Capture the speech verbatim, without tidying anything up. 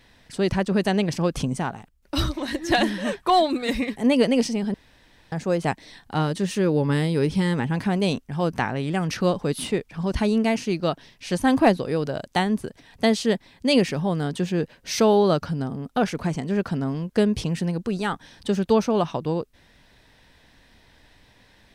所以他就会在那个时候停下来。完全共鸣。那个那个事情很说一下，呃，就是我们有一天晚上看完电影，然后打了一辆车回去，然后它应该是一个十三块左右的单子，但是那个时候呢，就是收了可能二十块钱，就是可能跟平时那个不一样，就是多收了好多。